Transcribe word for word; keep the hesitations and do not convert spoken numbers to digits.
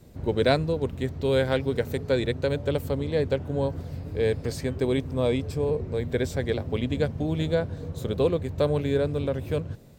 cooperando, porque esto es algo que afecta directamente a las familias y tal como eh, el presidente Boric nos ha dicho, nos interesa que las políticas públicas, sobre todo lo que estamos liderando en la región,